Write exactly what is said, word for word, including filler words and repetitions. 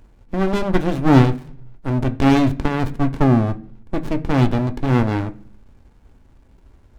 He remembered his wife and the days past before which he played on the piano.